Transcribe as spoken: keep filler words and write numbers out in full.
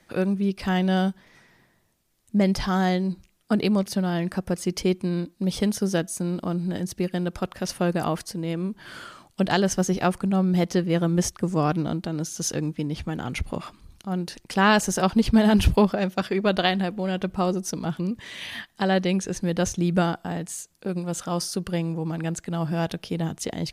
irgendwie keine mentalen und emotionalen Kapazitäten, mich hinzusetzen und eine inspirierende Podcast-Folge aufzunehmen. Und alles, was ich aufgenommen hätte, wäre Mist geworden und dann ist das irgendwie nicht mein Anspruch. Und klar, es ist auch nicht mein Anspruch, einfach über dreieinhalb Monate Pause zu machen. Allerdings ist mir das lieber, als irgendwas rauszubringen, wo man ganz genau hört, okay, da hat sie eigentlich